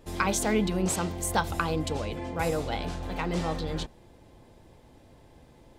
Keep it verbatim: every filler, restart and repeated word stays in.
I started doing some stuff I enjoyed right away. Like, I'm involved in engineering.